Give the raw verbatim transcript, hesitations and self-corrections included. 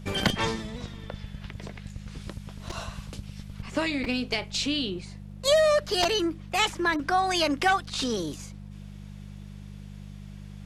I thought you were gonna eat that cheese. You kidding? That's Mongolian goat cheese.